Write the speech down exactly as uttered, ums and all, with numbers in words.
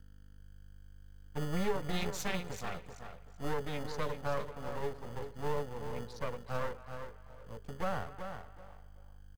And we are being sanctified. We are being set apart from the loaf of this world. We're being set apart uh, to God.